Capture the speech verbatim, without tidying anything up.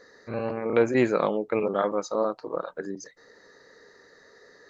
آه، لذيذة، أو ممكن نلعبها سوا تبقى لذيذة.